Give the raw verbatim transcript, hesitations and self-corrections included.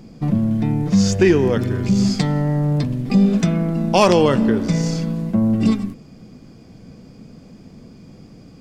steel workers, auto workers,